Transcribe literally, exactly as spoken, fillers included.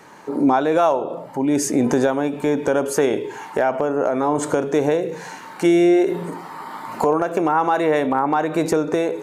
Malegaon police इंतजामिया की तरफ से यहाँ पर अनाउंस करते हैं कि कोरोना की महामारी है, महामारी के चलते